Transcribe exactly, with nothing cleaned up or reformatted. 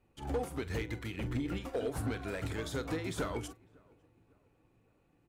Of met hete piripiri of met lekkere satésaus.